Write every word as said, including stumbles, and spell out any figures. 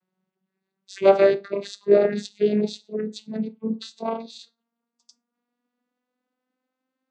Slavikovskoye is famous for its many bookstores.